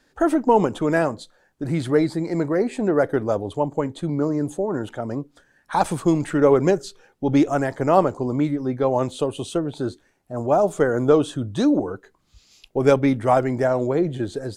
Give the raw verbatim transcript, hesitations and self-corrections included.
Perfect moment to announce that he's raising immigration to record levels, one point two million foreigners coming, half of whom Trudeau admits will be uneconomic, will immediately go on social services and welfare, and those who do work, well, they'll be driving down wages as